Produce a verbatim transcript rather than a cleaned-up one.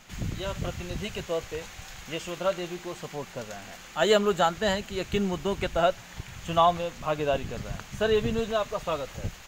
यह प्रतिनिधि के तौर पे यशोधरा देवी को सपोर्ट कर रहे हैं। आइए हम लोग जानते हैं कि ये किन मुद्दों के तहत चुनाव में भागीदारी कर रहे हैं। सर, एबी न्यूज़ में आपका स्वागत है।